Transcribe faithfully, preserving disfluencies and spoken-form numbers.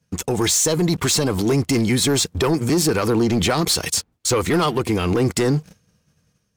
Over seventy percent of LinkedIn users don't visit other leading job sites. So if you're not looking on LinkedIn,